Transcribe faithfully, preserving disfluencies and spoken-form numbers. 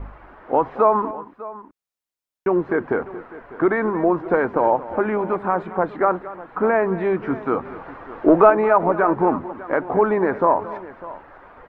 어썸 종 세트, 그린 몬스터에서 헐리우드 사십팔 시간 클렌즈 주스, 오가니아 화장품 에콜린에서